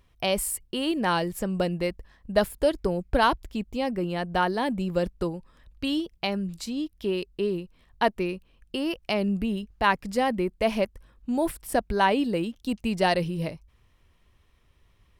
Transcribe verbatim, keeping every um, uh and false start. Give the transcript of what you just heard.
S A ਨਾਲ ਸਬੰਧਿਤ ਦਫ਼ਤਰ ਤੋਂ ਪ੍ਰਾਪਤ ਕੀਤੀਆਂ ਗਈਆਂ ਦਾਲ਼ਾਂ ਦੀ ਵਰਤੋਂ ਪੀ ਐੱਮ ਜੀ ਕੇ ਏ ਅਤੇ ਏ ਐੱਨ ਬੀ ਪੈਕੇਜਾਂ ਦੇ ਤਹਿਤ ਮੁਫ਼ਤ ਸਪਲਾਈ ਲਈ ਕੀਤੀ ਜਾ ਰਹੀ ਹੈ।